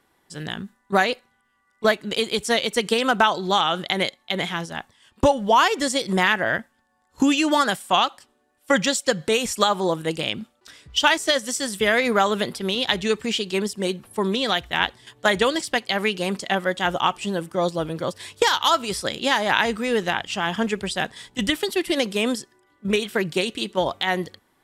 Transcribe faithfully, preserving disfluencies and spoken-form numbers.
in them, right? Like it, it's a it's a game about love, and it and it has that. But why does it matter who you want to fuck for just the base level of the game? Shai says, this is very relevant to me. I do appreciate games made for me like that, but I don't expect every game to ever to have the option of girls loving girls. Yeah, obviously. Yeah, yeah, I agree with that, Shai, one hundred percent. The difference between the games made for gay people and